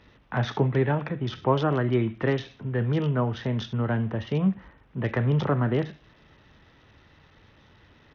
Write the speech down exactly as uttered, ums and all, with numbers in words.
Es complirà el que disposa la Llei tres de mil nou-cents noranta-cinc de camins ramaders